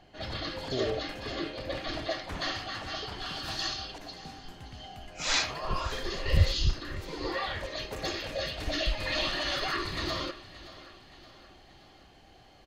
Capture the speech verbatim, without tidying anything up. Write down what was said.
Cool.